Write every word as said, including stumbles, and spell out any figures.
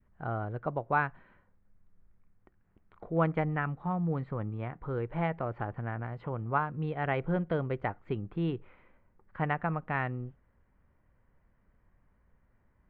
เอ่อแล้วก็บอกว่าควรจะนำข้อมูลส่วนนี้เผยแพร่ต่อสาธารณชนว่ามีอะไรเพิ่มเติมไปจากสิ่งที่คณะกรรมการ